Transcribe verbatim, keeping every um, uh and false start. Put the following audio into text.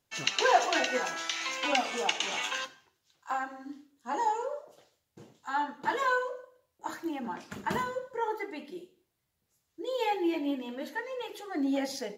Well, well, well, well, well, well. Um, hallo? Um, hallo? Ag nee man, hallo, praat 'n bietjie. Nee, nee, nee, nee, mens kan nie net so neer sit